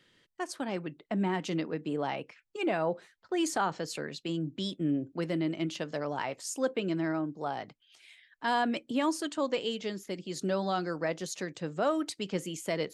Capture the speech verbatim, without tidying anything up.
That's what I would imagine it would be like. You know, police officers being beaten within an inch of their life, slipping in their own blood. Um, he also told the agents that he's no longer registered to vote because he said it